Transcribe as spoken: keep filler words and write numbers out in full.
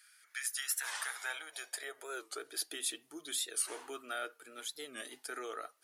Бездействие, когда люди требуют обеспечить будущее, свободное от принуждения и террора.